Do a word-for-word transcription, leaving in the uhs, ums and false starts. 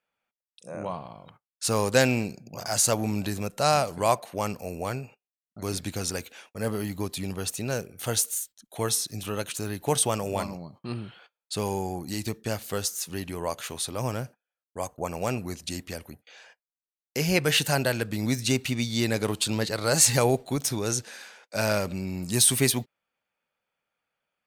Wow. So then Asabum did mata Rock one oh one was okay. because like whenever you go to university, na, first course introductory course one oh one. one oh one. Mm-hmm. So Ethiopia first radio rock show ስለሆነ Rock one oh one with J P alkuኝ. ይሄ በሽታ እንዳለብኝ with J P ብዬ ነገሮችን መጨረስ ያወኩት was um የሱ Facebook